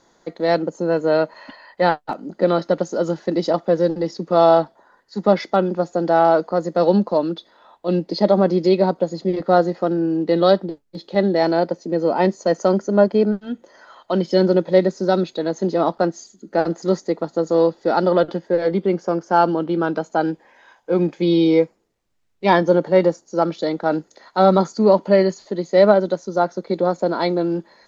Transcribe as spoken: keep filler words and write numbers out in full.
werden, beziehungsweise, ja, genau, ich glaube, das also finde ich auch persönlich super, super spannend, was dann da quasi bei rumkommt. Und ich hatte auch mal die Idee gehabt, dass ich mir quasi von den Leuten, die ich kennenlerne, dass sie mir so ein, zwei Songs immer geben und ich dann so eine Playlist zusammenstelle. Das finde ich auch ganz, ganz lustig, was da so für andere Leute für Lieblingssongs haben und wie man das dann irgendwie ja, in so eine Playlist zusammenstellen kann. Aber machst du auch Playlists für dich selber, also dass du sagst, okay, du hast deinen eigenen